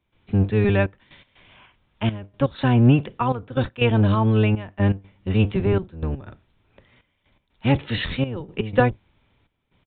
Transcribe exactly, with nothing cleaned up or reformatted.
natuurlijk. En toch zijn niet alle terugkerende handelingen een ritueel te noemen. Het verschil is dat